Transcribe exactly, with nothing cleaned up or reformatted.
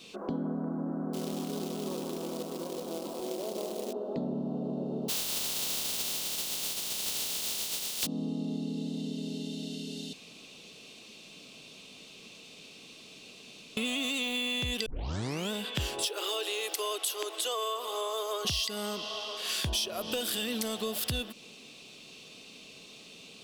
چه حالی با تو داشتم، شب بخیر نگفته